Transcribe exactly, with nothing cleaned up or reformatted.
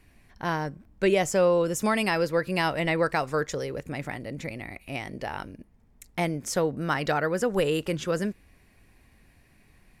Uh, but yeah, so this morning I was working out, and I work out virtually with my friend and trainer. And, um, and so my daughter was awake and she wasn't